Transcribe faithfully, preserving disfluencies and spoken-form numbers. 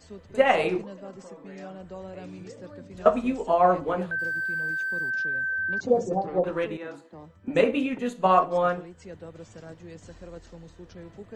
Today, W R one hundred the radios. Maybe you just bought one.